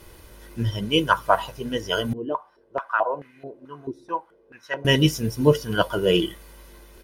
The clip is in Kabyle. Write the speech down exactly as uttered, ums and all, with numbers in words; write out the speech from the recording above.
Mhenni neɣ Ferḥat Imaziɣ Imula d aqerru n umussu n tamaynit n Tmurt n Leqbayel.